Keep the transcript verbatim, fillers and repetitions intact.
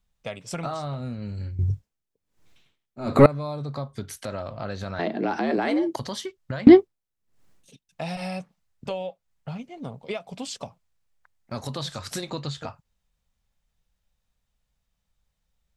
たりで、それもあ、うん、あクラブワールドカップっつったらあれじゃない、来年今年来年えー、っと来年なのか、いや今年か、あ今年か、普通に今年か。